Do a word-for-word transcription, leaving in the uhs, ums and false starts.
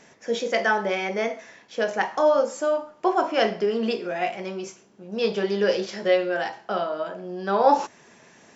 so she sat down there and then she was like oh so both of you are doing lit right and then we me and Jolene look at each other and we were like uh no